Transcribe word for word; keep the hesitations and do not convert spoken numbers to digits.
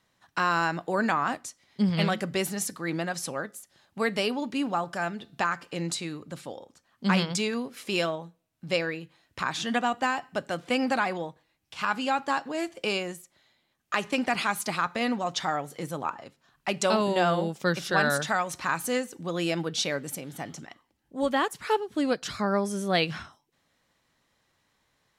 um, or not, mm-hmm. and like a business agreement of sorts, where they will be welcomed back into the fold. Mm-hmm. I do feel very passionate about that. But the thing that I will caveat that with is I think that has to happen while Charles is alive. I don't oh, know for if sure. once Charles passes, William would share the same sentiment. Well, that's probably what Charles is like